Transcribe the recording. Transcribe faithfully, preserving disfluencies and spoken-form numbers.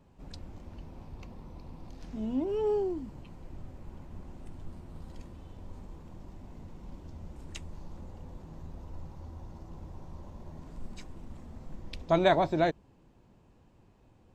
Mm.ตอนแรกว่าสิได้